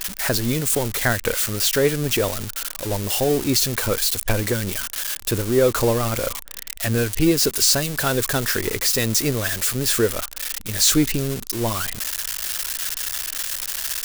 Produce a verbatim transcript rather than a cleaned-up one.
has a uniform character from the Strait of Magellan along the whole eastern coast of Patagonia to the Rio Colorado, and it appears that the same kind of country extends inland from this river in a sweeping line.